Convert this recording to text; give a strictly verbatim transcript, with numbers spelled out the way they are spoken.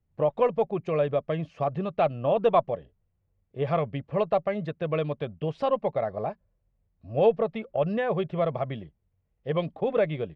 प्रकल्पକୁ ଚଳାଇବା ପାଇଁ ସ୍ୱାଧୀନତା ନ ଦେବା ପରେ ଏହାର ବିଫଳତା ପାଇଁ ଯେତେବେଳେ ମୋତେ ଦୋଷାରୋପ କରାଗଲା, ମୋ ପ୍ରତି ଅନ୍ୟାୟ ହୋଇଥିବାର ଭାବିଲି ଏବଂ ଖୁବ୍ ରାଗିଗଲି।